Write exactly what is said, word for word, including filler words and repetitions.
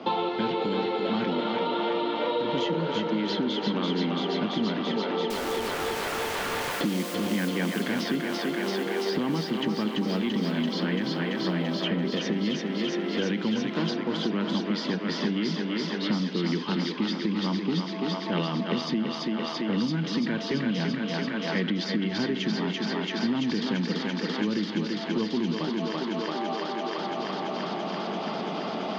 Bertolt Maria bersyukur hati Yesus melalui hati Maria. Di Tuhan yang terkasih, selamat berjumpa kembali dengan saya, saya, Ryan Chen S Y dari komunitas Postulat Novisiat S Y Santo Yohanes Kristus Lampung dalam S Y Renungan Singkat Harian edisi hari Jumat enam Desember dua ribu dua puluh empat.